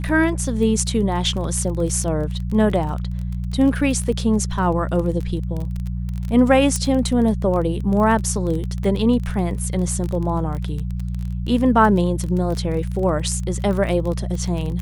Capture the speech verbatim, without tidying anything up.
concurrence of these two national assemblies served, no doubt, to increase the king's power over the people, and raised him to an authority more absolute than any prince in a simple monarchy, even by means of military force, is ever able to attain.